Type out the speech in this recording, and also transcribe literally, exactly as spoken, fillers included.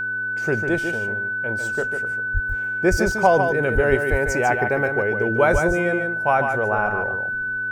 tradition, and Scripture. This is called, in a very fancy academic way, the Wesleyan quadrilateral.